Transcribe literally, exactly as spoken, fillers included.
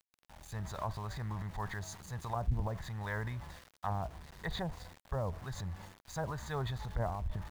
since also let's get Moving Fortress, since a lot of people like Singularity. Uh, it's just, bro, listen, Sightless Seal is just a better option